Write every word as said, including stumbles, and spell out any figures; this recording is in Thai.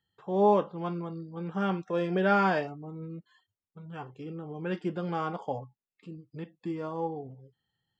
โทษ มัน มัน มันห้ามตัวเองไม่ได้อะ มัน มันอยากกินอะ มันไม่ได้กินตั้งนานแล้ว ขอกินนิดเดียว